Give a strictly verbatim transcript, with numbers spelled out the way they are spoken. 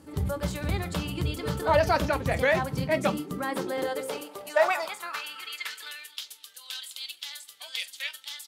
Focus your energy, you need to move to. All right, let's start this off attack. Ready? And go. Rise up, let others see. Stay with me.